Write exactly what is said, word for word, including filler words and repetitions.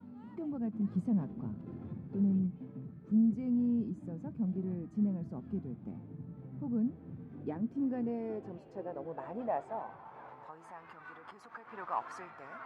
과 같은 기상 악화 또는 분쟁이 있어서 경기를 진행할 수 없게 될 때, 혹은 양 팀 간의 점수차가 너무 많이 나서 더 이상 경기를 계속할 필요가 없을 때